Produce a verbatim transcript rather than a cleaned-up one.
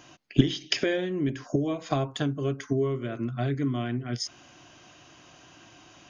Lichtquellen mit hoher Farbtemperatur werden allgemein als